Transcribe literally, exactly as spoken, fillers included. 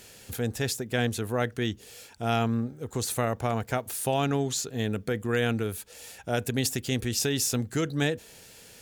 Fantastic games of rugby. Um, of course, the Farah Palmer Cup finals and a big round of uh, domestic N P Cs. Some good match.